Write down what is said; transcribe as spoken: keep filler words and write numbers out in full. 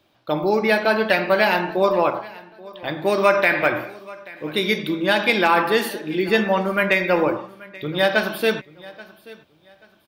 Cambodia का जो temple है एंकोर वाट, एंकोर वाट टेम्पल, ओके, ये दुनिया के लार्जेस्ट रिलीजन मॉन्यूमेंट है इन द वर्ल्ड, दुनिया का सबसे